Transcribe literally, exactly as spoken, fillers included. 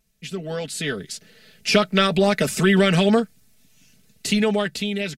The World Series. Chuck Knobloch, a three-run homer. Tino Martinez.